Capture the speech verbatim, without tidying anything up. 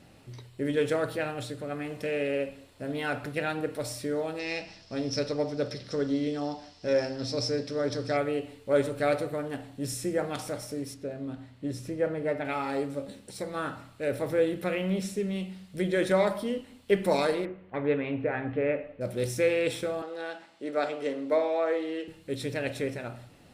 I videogiochi erano sicuramente la mia più grande passione, ho iniziato proprio da piccolino, eh, non so se tu hai giocavi o hai giocato con il Sega Master System, il Sega Mega Drive, insomma eh, proprio i primissimi videogiochi, e poi ovviamente anche la PlayStation, i vari Game Boy, eccetera eccetera.